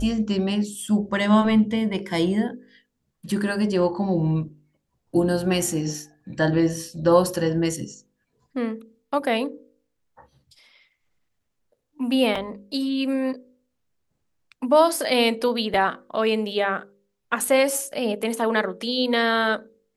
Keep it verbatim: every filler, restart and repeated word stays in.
y sentirme supremamente decaída, yo creo que llevo como un- unos meses, tal vez dos, tres meses. Mm, ok, bien. ¿Y mm, vos eh, en tu vida hoy en día haces, eh, tenés alguna rutina?